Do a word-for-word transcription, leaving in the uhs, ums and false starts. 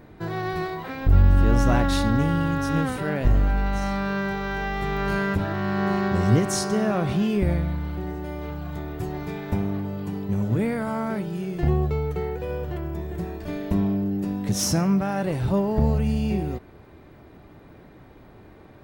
Feels like she needs new friends, but it's still here. Now where are you? Could somebody hold you?